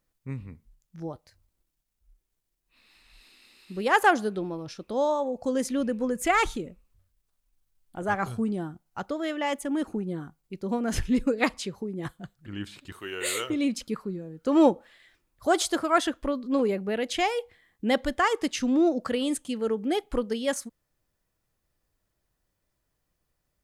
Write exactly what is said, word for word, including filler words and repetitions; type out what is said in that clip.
Угу. Вот. Бо я завжди думала, що то колись люди були цехи, а зараз ага. хуйня. А то, виявляється, ми хуйня. І того в нас речі хуйня. І лівчики хуйові, да? І лівчики хуйові. Тому, хочете хороших, ну, якби, речей, не питайте, чому український виробник продає свою